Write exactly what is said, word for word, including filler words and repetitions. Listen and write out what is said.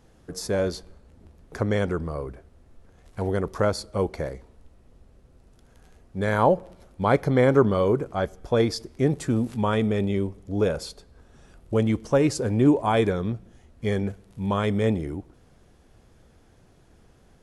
It says Commander Mode, and we're going to press OK. Now, my Commander Mode I've placed into my menu list. When you place a new item in my menu,